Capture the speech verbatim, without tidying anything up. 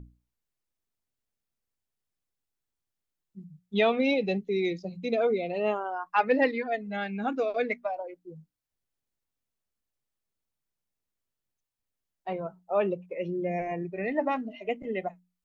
يومي ده انت سهلتيني قوي يعني انا هعملها اليوم الن- النهارده واقول لك بقى رايي فيها. ايوه اقول لك ال- الجرانيلا بقى من الحاجات اللي